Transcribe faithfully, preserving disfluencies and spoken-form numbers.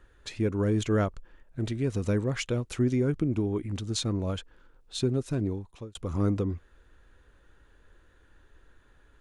He had raised her up, and together they rushed out through the open door into the sunlight, Sir Nathaniel close behind them.